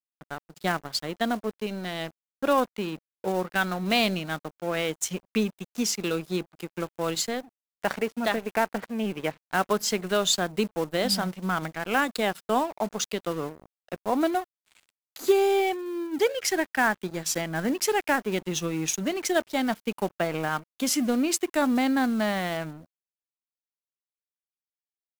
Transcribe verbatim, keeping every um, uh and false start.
που διάβασα ήταν από την ε, πρώτη οργανωμένη, να το πω έτσι, ποιητική συλλογή που κυκλοφόρησε. Τα χρήσιμα τα... παιδικά παιχνίδια. Από τις εκδόσεις Αντίποδες, mm. αν θυμάμαι καλά, και αυτό, όπως και το επόμενο. Και μ, δεν ήξερα κάτι για σένα, δεν ήξερα κάτι για τη ζωή σου, δεν ήξερα ποια είναι αυτή η κοπέλα. Και συντονίστηκα με έναν... Ε,